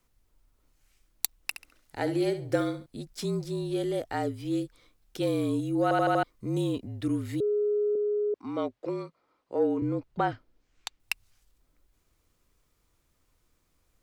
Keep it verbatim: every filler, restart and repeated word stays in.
Aliye dan ikinji yele avie ken iwa ni druvi makun ou nukpa.